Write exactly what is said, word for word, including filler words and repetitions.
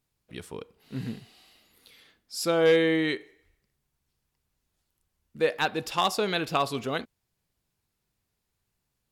your foot. Mm-hmm. So the, at the tarsometatarsal joint,